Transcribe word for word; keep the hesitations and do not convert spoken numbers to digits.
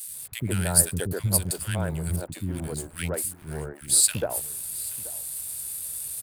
recognize that there comes a time when you have to do what is right for yourself.